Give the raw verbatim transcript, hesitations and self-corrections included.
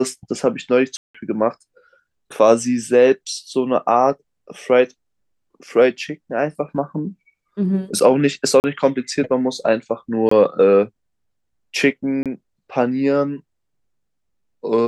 das, das habe ich neulich zum Beispiel gemacht, quasi selbst so eine Art Fried, Fried Chicken einfach machen. Mhm. Ist auch nicht, ist auch nicht kompliziert, man muss einfach nur äh, Chicken panieren, äh,